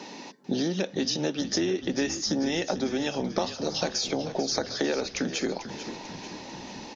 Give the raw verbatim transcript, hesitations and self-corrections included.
L'île est inhabitée et destinée à devenir un parc d'attractions consacré à la sculpture.